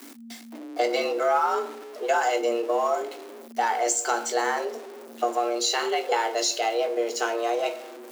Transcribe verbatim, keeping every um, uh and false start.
ادینبرا یا ادینبورگ در اسکاتلند دومین شهر گردشگری بریتانیای